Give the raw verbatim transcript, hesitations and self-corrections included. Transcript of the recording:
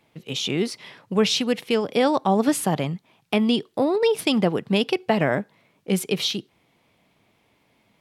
issues where she would feel ill all of a sudden, and the only thing that would make it better is if she